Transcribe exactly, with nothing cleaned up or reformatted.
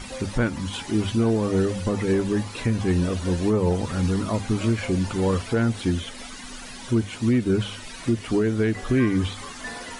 Repentance is no other but a recanting of the will and an opposition to our fancies, which lead us which way they please,